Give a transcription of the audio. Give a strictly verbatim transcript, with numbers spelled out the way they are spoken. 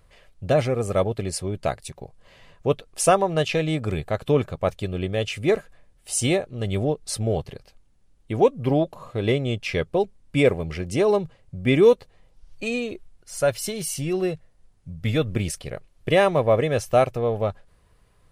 Даже разработали свою тактику. Вот в самом начале игры, как только подкинули мяч вверх, все на него смотрят. И вот друг Ленни Чеппел первым же делом берет и со всей силы бьет Брискера. Прямо во время стартового